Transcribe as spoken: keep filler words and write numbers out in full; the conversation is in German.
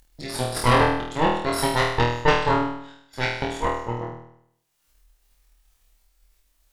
Die zentralen Bedürfnisse der Bevölkerung wirklich erfüllen.